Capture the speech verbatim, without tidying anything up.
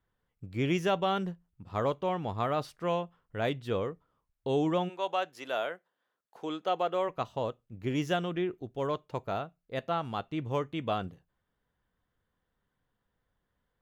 গিৰিজা বান্ধ ভাৰতৰ মহাৰাষ্ট্ৰ ৰাজ্যৰ ঔৰংগাবাদ জিলাৰ খুলতাবাদৰ কাষত গিৰিজা নদীৰ ওপৰত থকা এটা মাটি ভৰ্তি বান্ধ।